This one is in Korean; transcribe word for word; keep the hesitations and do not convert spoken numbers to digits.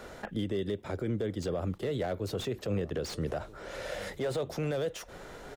이데일리 박은별 기자와 함께 야구 소식 정리해드렸습니다. 이어서 국내외 축구